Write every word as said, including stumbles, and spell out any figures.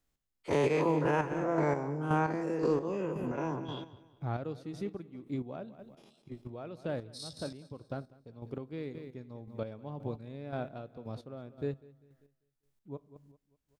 Que Claro, sí, sí, porque i- igual, igual, o sea, es una salida importante. Que no creo que, que nos vayamos a poner a, a tomar solamente.